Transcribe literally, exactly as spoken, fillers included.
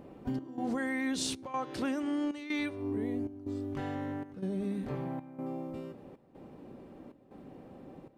The way sparkling earrings play.